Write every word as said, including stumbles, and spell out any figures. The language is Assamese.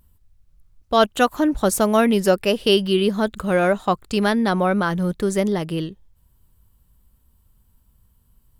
পত্ৰখন ফচঙৰ নিজকে সেই গিৰিহঁত ঘৰৰ শক্তিমান নামৰ মানুহটো যেন লাগিল